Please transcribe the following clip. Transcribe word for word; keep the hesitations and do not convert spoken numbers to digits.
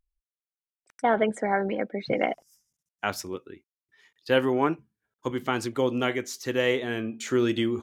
Yeah, thanks for having me. I appreciate it. Absolutely. To everyone, hope you find some golden nuggets today and truly do